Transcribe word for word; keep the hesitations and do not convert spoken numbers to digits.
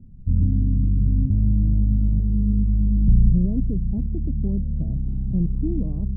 The renters exit the Ford's Crest and cool off